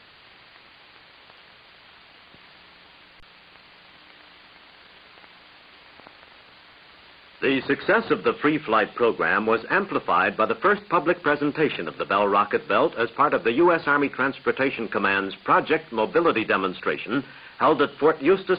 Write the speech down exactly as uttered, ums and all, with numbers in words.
The success of the free flight program was amplified by the first public presentation of the Bell rocket belt as part of the U S Army Transportation Command's Project Mobility demonstration held at Fort Eustis,